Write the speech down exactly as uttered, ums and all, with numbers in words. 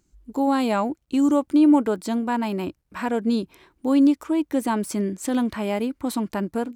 ग'वायाव इउरपनि मददजों बानायनाय भारतनि बयनिख्रुइ गोजामसिन सोलोंथायारि फसंथानफोर